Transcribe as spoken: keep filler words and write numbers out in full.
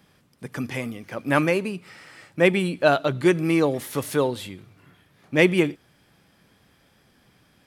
The companion cup. Now maybe, maybe uh, a good meal fulfills you. Maybe a